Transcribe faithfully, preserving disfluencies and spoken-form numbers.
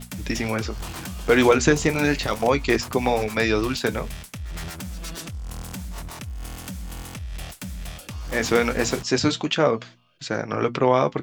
Tantísimo eso. Pero igual ustedes tienen el chamoy, que es como medio dulce, ¿no? Eso, eso, eso he escuchado. O sea, no lo he probado